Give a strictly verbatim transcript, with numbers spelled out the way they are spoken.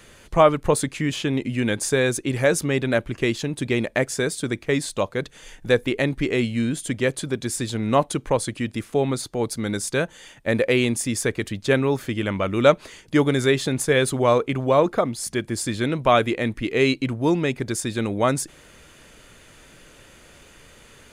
Private Prosecution Unit says it has made an application to gain access to the case docket that the N P A used to get to the decision not to prosecute the former Sports Minister and A N C Secretary General Fikile Mbalula. The organisation says while it welcomes the decision by the N P A, it will make a decision once